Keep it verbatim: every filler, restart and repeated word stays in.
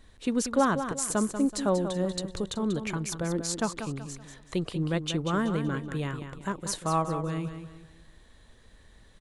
She was glad that something told her to put on the transparent stockings, thinking Reggie Wiley might be out, but that was far away.